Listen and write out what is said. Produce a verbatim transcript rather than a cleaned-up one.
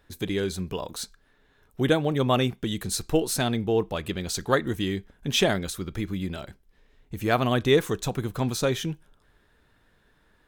videos and blogs. We don't want your money, but you can support Sounding Board by giving us a great review and sharing us with the people you know. If you have an idea for a topic of conversation,